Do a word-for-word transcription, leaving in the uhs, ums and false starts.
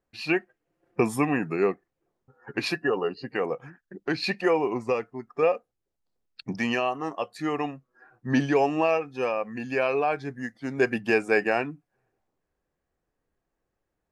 Işık hızlı mıydı? Yok. Işık yılı, ışık yılı. Işık yılı uzaklıkta dünyanın atıyorum milyonlarca, milyarlarca büyüklüğünde bir gezegen.